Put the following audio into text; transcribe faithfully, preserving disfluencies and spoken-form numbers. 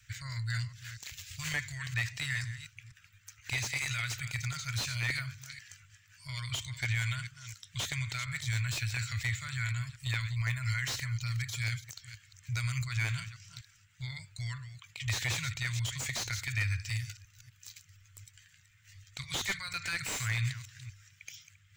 ऐसा हो गया। और मैं कोर्ट देखती है कि इसके इलाज पे कितना खर्चा आएगा और उसको फिर जो है ना उसके मुताबिक जो है ना सजा खफीफा जो है ना या वो माइनर हर्ट्स के मुताबिक जो है दमन को जो है ना वो कोर्ट की डिस्क्रिप्शन होती है वो उसको फिक्स करके दे देती है। तो उसके बाद आता है फाइन।